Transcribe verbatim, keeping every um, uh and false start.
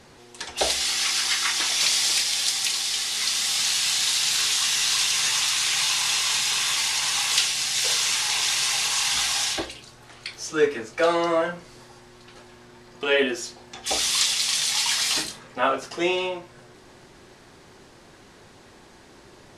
Slick is gone. Blade is, now it's clean.